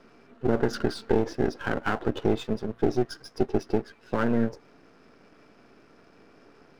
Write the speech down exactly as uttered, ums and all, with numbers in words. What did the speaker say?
MetaScript spaces have applications in physics, statistics, finance,